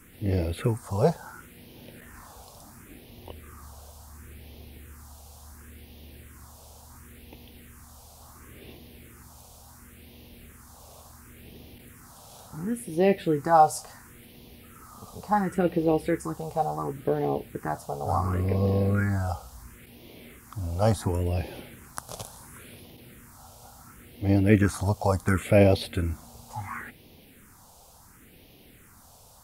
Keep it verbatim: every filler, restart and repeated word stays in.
Yeah, super. This is actually dusk. You can kind of tell because it all starts looking kind of a little burnt out, but that's when the walleye comes in. Oh, yeah. Nice walleye. Man, they just look like they're fast and